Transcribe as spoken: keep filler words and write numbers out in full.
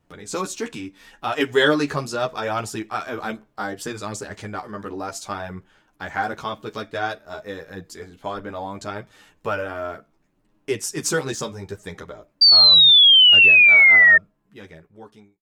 So it's tricky. Uh, it rarely comes up. I honestly, I, I, I say this honestly, I cannot remember the last time I had a conflict like that. Uh, it, it, it's probably been a long time, but uh, it's it's certainly something to think about. Um, again, uh, uh, again, working.